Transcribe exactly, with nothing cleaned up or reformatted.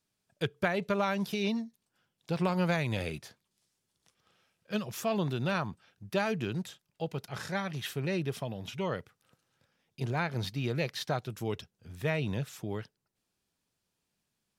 het pijpenlaantje in dat Langewijnen heet. Een opvallende naam, duidend op het agrarisch verleden van ons dorp. In Larens dialect staat het woord wijnen voor